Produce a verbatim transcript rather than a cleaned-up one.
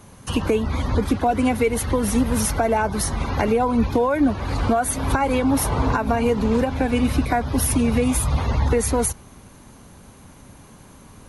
que tem, porque podem haver explosivos espalhados ali ao entorno, nós faremos a varredura para verificar possíveis pessoas